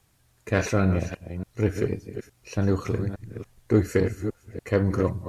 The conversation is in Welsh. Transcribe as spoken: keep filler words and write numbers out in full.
Cell Ranier, Ruffydd, Llanuwchllyn, Dwyffurf, Cefn Grwm.